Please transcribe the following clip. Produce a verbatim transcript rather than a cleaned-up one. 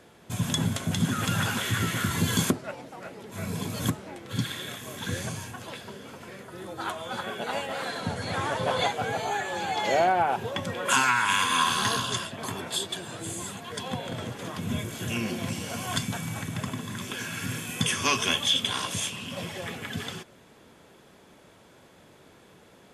Yeah. Ah, good stuff. Mm. Too good stuff.